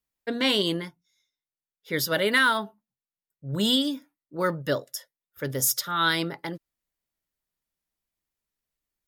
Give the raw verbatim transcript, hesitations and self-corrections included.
Maine, here's what I know. We were built for this time and